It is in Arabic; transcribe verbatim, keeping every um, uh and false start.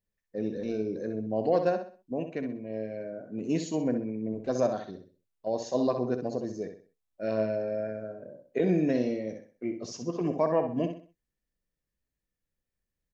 ال- ال- الموضوع ده ممكن آه، نقيسه من من كذا ناحيه. اوصل لك وجهه نظري ازاي؟ آه، ان الصديق المقرب ممكن